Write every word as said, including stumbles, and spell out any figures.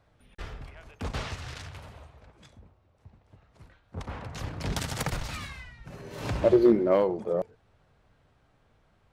We have the How does he know, bro?